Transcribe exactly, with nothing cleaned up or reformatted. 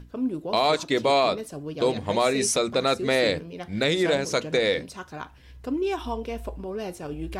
आज के बाद तुम हमारी सल्तनत में नहीं रह सकते।咁呢一項嘅服務咧就預計